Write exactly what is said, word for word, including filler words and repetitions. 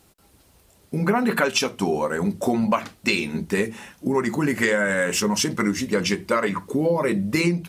Un grande calciatore, un combattente, uno di quelli che eh, sono sempre riusciti a gettare il cuore dentro